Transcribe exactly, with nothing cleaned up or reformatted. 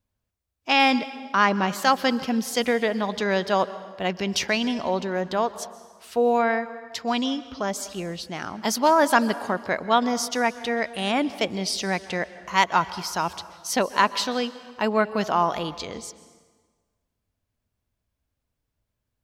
And I myself am considered an older adult, but I've been training older adults for twenty plus years now, as well as I'm the corporate wellness director and fitness director at OcuSoft. So actually, I work with all ages.